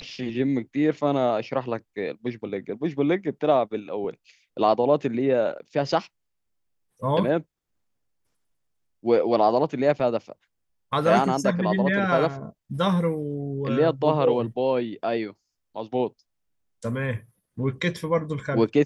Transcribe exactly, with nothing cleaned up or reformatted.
مش جيم كتير، فانا اشرح لك البوش بول ليج. البوش بول ليج بتلعب الاول العضلات اللي هي فيها سحب، اه تمام، و- والعضلات اللي هي فيها دفع. عضلات فيعني عندك السحب دي اللي العضلات اللي فيها دفع هي ظهر اللي هي و- الظهر وباي. والباي، ايوه مظبوط. تمام. والكتف برضو الخلفي. وكتف